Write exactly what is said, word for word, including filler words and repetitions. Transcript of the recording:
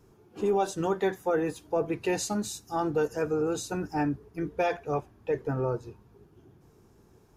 He was noted for his publications on the evolution and impact of technology.